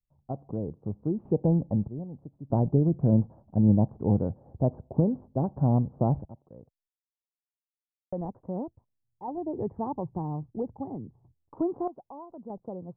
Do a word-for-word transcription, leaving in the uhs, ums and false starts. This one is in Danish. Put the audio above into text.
Upgrade for free shipping and three hundred sixty-five day returns on your next order. That's quince.com slash upgrade. For next trip, elevate your travel style with Quince. Quince has all the jet-setting